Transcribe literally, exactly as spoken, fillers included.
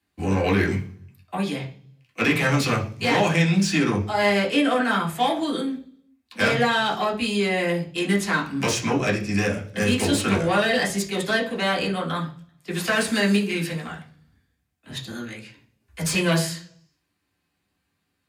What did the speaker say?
Uden at overleve. Åh oh, ja. Og det kan man så. Ja. Hvorhenne, siger du? Øh, ind under forhuden, ja. Eller op i øh, endetarmen. Hvor små er de, de der? De er ikke så store, vel? Altså, de skal jo stadig kunne være ind under. Det er på størrelse med min lille fingernegl. Og stadigvæk. Jeg tænker også,